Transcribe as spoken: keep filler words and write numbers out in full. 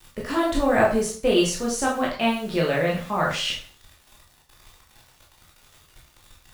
The contour of his face was somewhat angular and harsh.